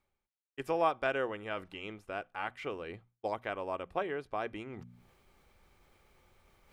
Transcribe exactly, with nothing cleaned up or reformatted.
it's a lot better when you have games that actually block out a lot of players by being